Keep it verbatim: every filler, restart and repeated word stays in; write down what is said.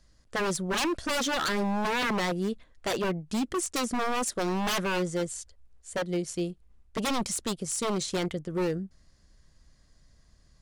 There is one pleasure I know, Maggie, that your deepest dismalness will never resist, said Lucy, beginning to speak as soon as she entered the room.